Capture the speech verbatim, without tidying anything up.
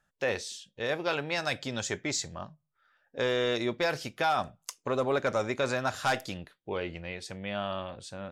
χτες έβγαλε μια ανακοίνωση επίσημα, ε, η οποία αρχικά πρώτα απ' όλα καταδίκαζε ένα hacking που έγινε σε, μια, σε,